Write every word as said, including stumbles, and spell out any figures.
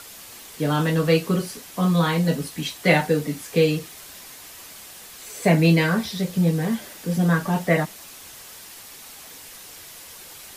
Děláme nový kurz online, nebo spíš terapeutický seminář, řekněme. To znamená taková terapie.